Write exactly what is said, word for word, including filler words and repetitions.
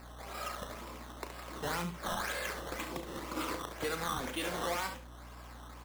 Down. Get him high. Get him black.